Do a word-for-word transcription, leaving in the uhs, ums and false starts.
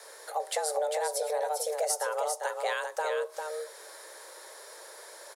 občas v nominacích na dvacítce stávalo, tak já tam